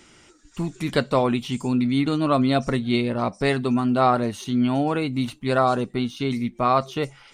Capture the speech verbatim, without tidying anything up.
Tutti i cattolici condividono la mia preghiera per domandare al Signore di ispirare pensieri di pace